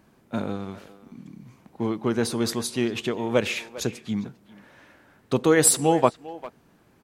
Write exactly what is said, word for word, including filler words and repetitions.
kvůli té souvislosti ještě o verš předtím. Toto je smlouva,